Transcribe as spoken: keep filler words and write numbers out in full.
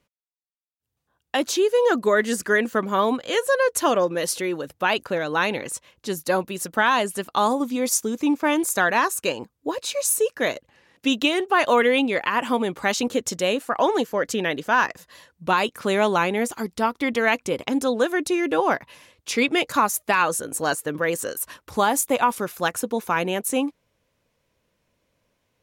Achieving a gorgeous grin from home isn't a total mystery with Byte Clear aligners. Just don't be surprised if all of your sleuthing friends start asking, what's your secret? Begin by ordering your at-home impression kit today for only fourteen ninety-five. Byte Clear aligners are doctor-directed and delivered to your door. Treatment costs thousands less than braces. Plus, they offer flexible financing,